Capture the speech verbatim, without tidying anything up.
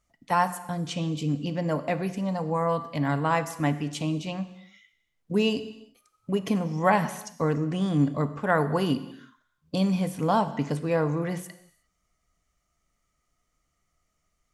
That's unchanging, even though everything in the world, in our lives might be changing. We, we can rest or lean or put our weight in his love because we are rooted